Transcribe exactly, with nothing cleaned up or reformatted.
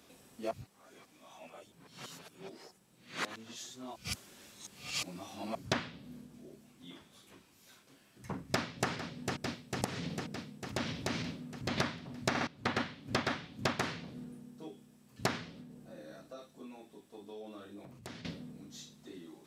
や何ですなこの浜をいいよと、えー、アタックの音と同なりのムチっていう音